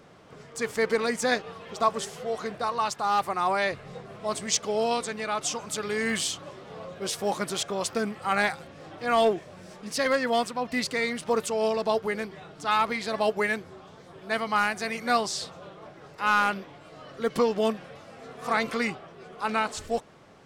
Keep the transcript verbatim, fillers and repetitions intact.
Defibrillator, because that was fucking, that last half an hour, once we scored and you had something to lose, was fucking disgusting. And it, you know, you can say what you want about these games, but it's all about winning. Derbies are about winning, never mind anything else. And Liverpool won, frankly, and that's fuck.